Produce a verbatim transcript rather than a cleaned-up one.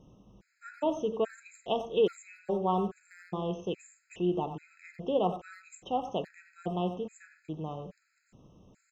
First sequence S eight zero one nine six three W. Date of twelve September nineteen fifty-nine.